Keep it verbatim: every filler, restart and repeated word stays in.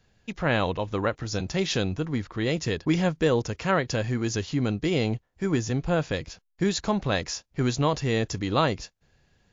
proud of the representation that we've created. We have built a character who is a human being, who is imperfect, who's complex, who is not here to be liked.